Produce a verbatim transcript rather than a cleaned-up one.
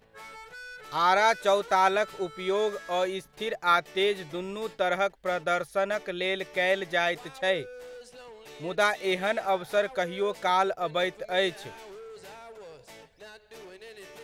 आड़ा चौतालक उपयोग अस्थिर आ तेज दुनू तरहक प्रदर्शनक लेल कयल जाइत छै, मुदा एहन अवसर कहिओ काल अबैत अछि।